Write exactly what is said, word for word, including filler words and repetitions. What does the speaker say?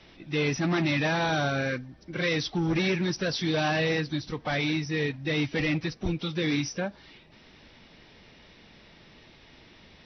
de esa manera redescubrir nuestras ciudades, nuestro país de, de diferentes puntos de vista.